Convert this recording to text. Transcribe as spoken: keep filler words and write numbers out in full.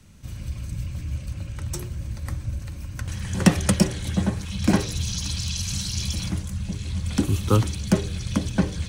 Пусто.